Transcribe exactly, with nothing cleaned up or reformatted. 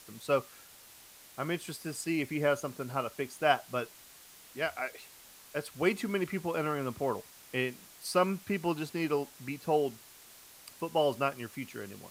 So I'm interested to see if he has something how to fix that. But yeah, I, that's way too many people entering the portal. And some people just need to be told football is not in your future anymore.